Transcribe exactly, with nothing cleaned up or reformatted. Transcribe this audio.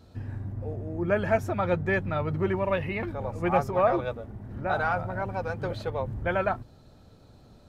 وللهسه ما غديتنا، بتقولي وين رايحين؟ خلاص بدها سؤال؟ الغداء. لا انا عازمك على الغداء انت والشباب. لا لا لا